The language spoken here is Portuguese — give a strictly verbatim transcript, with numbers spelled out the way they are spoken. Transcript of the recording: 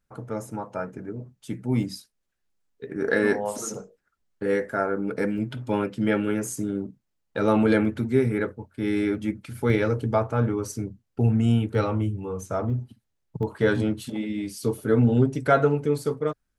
pra ela se matar, entendeu? Tipo isso. É, Nossa. é, cara, é muito punk. Minha mãe, assim, ela é uma mulher muito guerreira, porque eu digo que foi ela que batalhou, assim, por mim e pela minha irmã, sabe? Porque a gente sofreu muito e cada um tem o seu processo.